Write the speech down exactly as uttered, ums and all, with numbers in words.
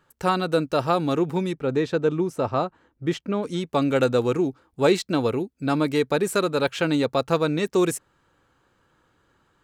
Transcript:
ರಾಜಸ್ಥಾನದಂತಹ ಮರುಭೂಮಿ ಪ್ರದೇಶದಲ್ಲೂ ಸಹ ಬಿಷ್ಣೋಈ ಪಂಗಡದವರು, ವೈಷ್ಣವರು, ನಮಗೆ ಪರಿಸರದ ರಕ್ಷಣೆಯ ಪಥವನ್ನೇ ತೋರಿಸಿಕೊಟ್ಟರು.